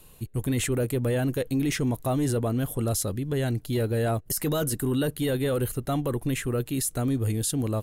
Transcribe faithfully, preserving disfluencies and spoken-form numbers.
रुकन शुरा के बयान का इंग्लिश और मकामी ज़बान में खुलासा भी बयान किया गया। इसके बाद ज़िक्रुल्लाह किया गया और इख्तिताम पर रुकन शुरा की इस्लामी भाइयों से मुलाकात